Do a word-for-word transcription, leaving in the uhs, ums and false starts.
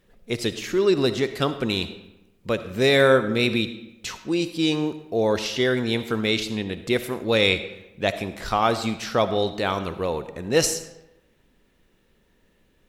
it's a truly legit company, but they're maybe tweaking or sharing the information in a different way that can cause you trouble down the road. And this